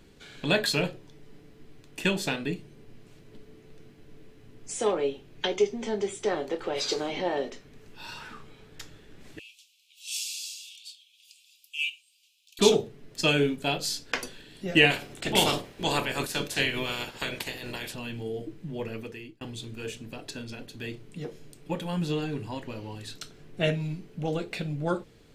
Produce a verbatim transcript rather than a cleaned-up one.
Alexa, kill Sandy. Sorry, I didn't understand the question I heard. Cool. So that's yeah. yeah. We'll, we'll have it hooked up to uh, HomeKit in no time, or whatever the Amazon version of that turns out to be. Yep. What do Amazon own hardware-wise? Um, well, it can work